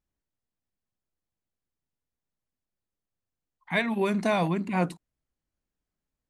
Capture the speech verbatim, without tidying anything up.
حلو. وانت وانت